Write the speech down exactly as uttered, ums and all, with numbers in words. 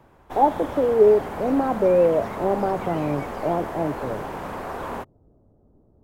Off the crib, in my bed, on my phone, on Anchor.